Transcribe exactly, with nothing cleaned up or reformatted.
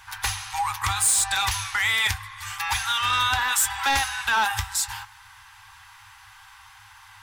for a crust of bread when the last man dies.